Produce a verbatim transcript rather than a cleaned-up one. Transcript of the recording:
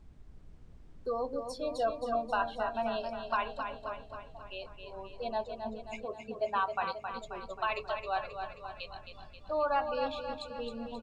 তো হচ্ছে যখন ও বাসা মানে বাড়িটা খুব বড় থাকে, তো কেনা যখন শোধ দিতে না পারে, মানে ছোট বাড়িটা তো আর থাকে না। তো ওরা বেশ কিছুদিন